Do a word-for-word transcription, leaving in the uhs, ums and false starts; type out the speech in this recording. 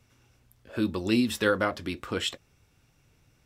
who believes they're about to be pushed